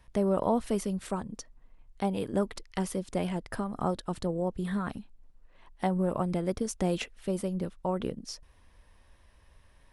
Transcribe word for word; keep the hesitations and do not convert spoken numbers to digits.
They were all facing front, and it looked as if they had come out of the wall behind, and were on the little stage facing the audience.